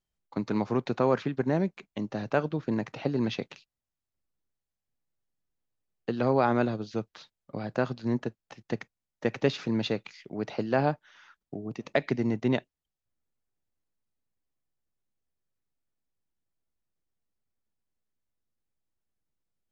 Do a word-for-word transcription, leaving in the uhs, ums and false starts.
كنت المفروض تطور فيه البرنامج، انت هتاخده في انك تحل المشاكل اللي هو عملها بالظبط، وهتاخده ان انت تك- تكتشف المشاكل وتحلها، وتتأكد ان الدنيا.